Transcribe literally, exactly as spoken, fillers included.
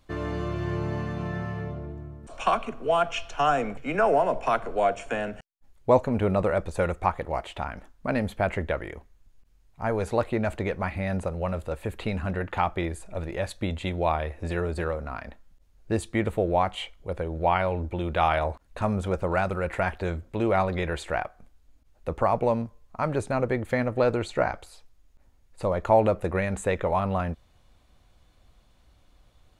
Pocket Watch time. You know I'm a Pocket Watch fan. Welcome to another episode of Pocket Watch Time. My name's Patrick W. I was lucky enough to get my hands on one of the fifteen hundred copies of the S B G Y zero zero nine. This beautiful watch with a wild blue dial comes with a rather attractive blue alligator strap. The problem? I'm just not a big fan of leather straps. So I called up the Grand Seiko online